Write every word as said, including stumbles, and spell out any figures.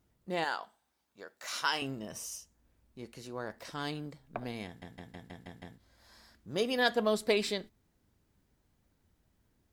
Now, your kindness, because you are a kind man. Maybe not the most patient,